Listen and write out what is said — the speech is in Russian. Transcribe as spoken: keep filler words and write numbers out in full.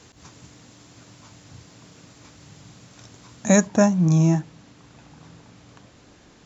это не